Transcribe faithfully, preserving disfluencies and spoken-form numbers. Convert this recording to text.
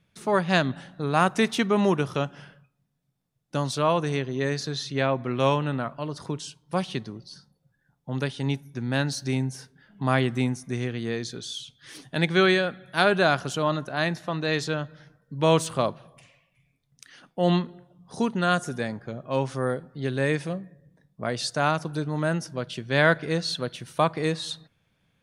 voor hem. Laat dit je bemoedigen. Dan zal de Heer Jezus jou belonen naar al het goeds wat je doet. Omdat je niet de mens dient, maar je dient de Heer Jezus. En ik wil je uitdagen, zo aan het eind van deze boodschap, om goed na te denken over je leven, waar je staat op dit moment, wat je werk is, wat je vak is.